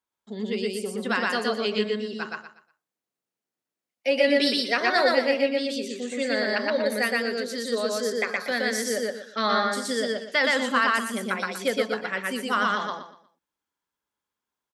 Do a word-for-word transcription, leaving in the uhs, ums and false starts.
同学一起，我们就把它叫做 A 跟 B 吧。A 跟 B， 然后呢，我们 A 跟 B 一起出去呢，然后我们三个就是说是打算的是，嗯，就是在出发之前把一切都把它计划好。